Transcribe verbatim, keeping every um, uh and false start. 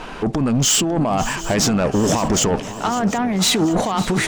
我不能说吗？还是呢无话不说？啊，当然是无话不说。